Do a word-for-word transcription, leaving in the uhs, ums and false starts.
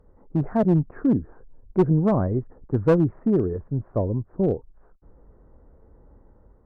he had in truth given rise to very serious and solemn thoughts.